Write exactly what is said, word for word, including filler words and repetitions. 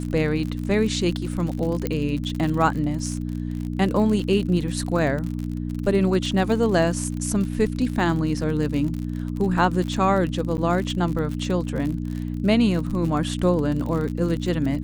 buried, very shaky from old age and rottenness, and only eight meters square, but in which nevertheless some fifty families are living who have the charge of a large number of children, many of whom are stolen or illegitimate,